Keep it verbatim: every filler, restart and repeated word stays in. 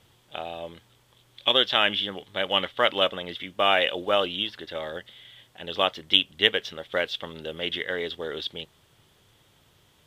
Um, other times you might want a fret leveling is if you buy a well-used guitar and there's lots of deep divots in the frets from the major areas where it was being